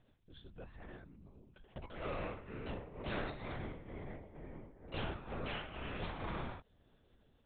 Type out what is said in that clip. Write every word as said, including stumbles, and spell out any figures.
This is the hand mode.